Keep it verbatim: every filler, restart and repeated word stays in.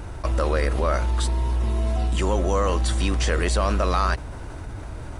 The way it works. Your world's future is on the line.